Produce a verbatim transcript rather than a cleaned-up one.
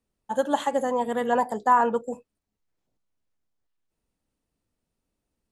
هتطلع حاجة تانية غير اللي انا اكلتها عندكم؟